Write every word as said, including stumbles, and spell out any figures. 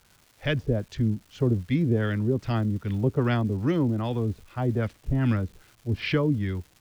headset to sort of be there in real time. You can look around the room and all those high def cameras will show you